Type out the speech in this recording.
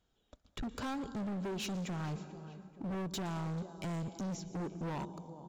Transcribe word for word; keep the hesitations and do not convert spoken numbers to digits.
Tukang Innovation Drive, Rojal and Eastwood Walk.